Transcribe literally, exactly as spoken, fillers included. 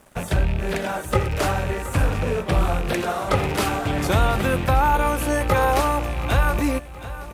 चांद तारों से